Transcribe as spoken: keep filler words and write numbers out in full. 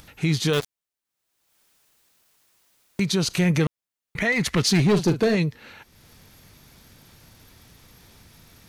He's just, he just can't get on the page. But see, here's the thing.